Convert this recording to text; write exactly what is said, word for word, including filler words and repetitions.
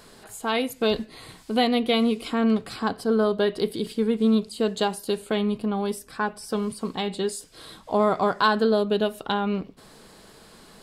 size, but then again you can cut a little bit if, if you really need to adjust the frame. You can always cut some some edges or or add a little bit of um